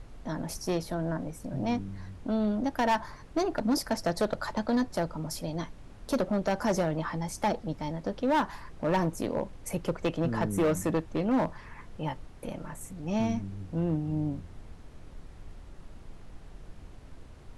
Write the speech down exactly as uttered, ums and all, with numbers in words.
あのシチュエーションなんですよね、うんうん、だから何かもしかしたらちょっと硬くなっちゃうかもしれないけど本当はカジュアルに話したいみたいな時はランチを積極的に活用するっていうのをやってますね、うんうんうん、